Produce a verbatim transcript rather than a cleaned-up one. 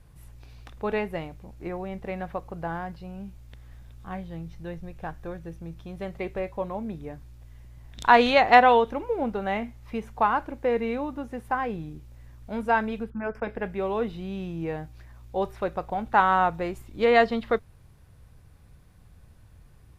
Por exemplo, eu entrei na faculdade em... Ai, gente, dois mil e quatorze, dois mil e quinze, entrei para economia. Aí era outro mundo, né? Fiz quatro períodos e saí. Uns amigos meus foi para biologia, outros foi para contábeis. E aí a gente foi